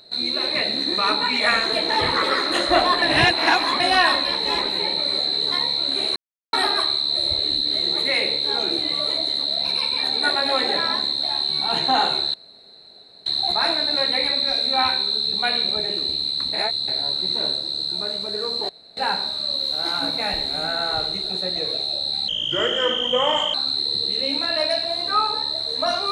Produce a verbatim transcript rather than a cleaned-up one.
Gila kan? Babi ah. Apa ya? Okey, nak bangun aja. Bangun dulu, jangan gerak kembali kepada tu. Ya, kita kembali pada rokok. Dah. Ah kan? Ah begitu saja. Jangan pula. Bila Iman dah kata itu, mak